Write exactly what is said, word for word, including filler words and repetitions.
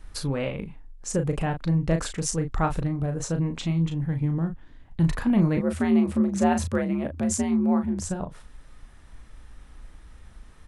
"Sway," said the captain, dexterously profiting by the sudden change in her humor, and cunningly refraining from exasperating it by saying more himself.